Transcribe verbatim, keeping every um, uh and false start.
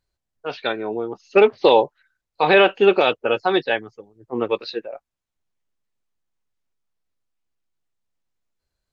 確かに思います。それこそ、カフェラテとかだったら冷めちゃいますもんね。そんなことしてたら。